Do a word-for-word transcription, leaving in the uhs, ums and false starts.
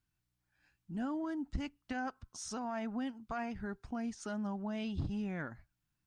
No one picked up, so I went by her place on the way here.